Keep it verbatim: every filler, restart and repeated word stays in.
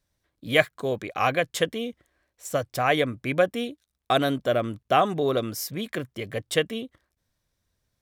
यः कोऽपि आगच्छति स चायं पिबति अनन्तरं ताम्बूलं स्वीकृत्य गच्छति ।